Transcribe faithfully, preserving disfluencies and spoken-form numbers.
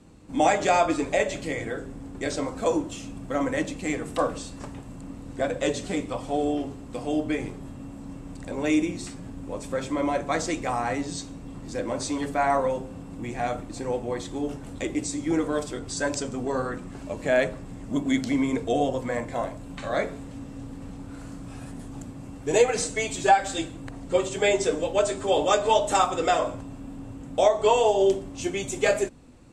My job as an educator, yes, I'm a coach, but I'm an educator first. Got to educate the whole, the whole being. And ladies, well, it's fresh in my mind. If I say guys, because at Monsignor Farrell, we have, it's an all-boys school. It's the universal sense of the word, okay? We, we, we mean all of mankind, all right? The name of the speech is actually, Coach Jermaine said, what's it called? Well, I call it Top of the Mountain. Our goal should be to get to